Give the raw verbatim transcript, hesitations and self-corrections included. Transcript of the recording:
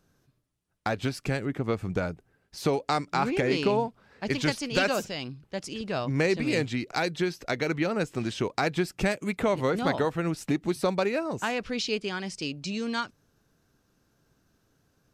I just can't recover from that. So I'm archaical. Really? I think just, that's an that's, ego thing. That's ego. Maybe, Angie. I just, I got to be honest on this show. I just can't recover no. if my girlfriend would sleep with somebody else. I appreciate the honesty. Do you not